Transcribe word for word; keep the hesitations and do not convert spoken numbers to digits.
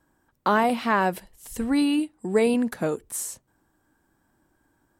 I have three raincoats.